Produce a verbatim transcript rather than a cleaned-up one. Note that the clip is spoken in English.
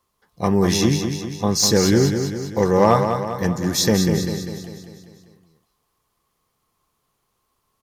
Amougy, Anserlieu, Auroa, and Russigny.